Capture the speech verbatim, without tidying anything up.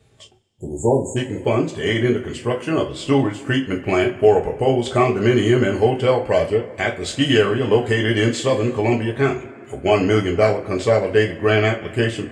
The result, seeking funds to aid in the construction of a sewage treatment plant for a proposed condominium and hotel project at the ski area located in southern Columbia County. A one million dollars consolidated grant application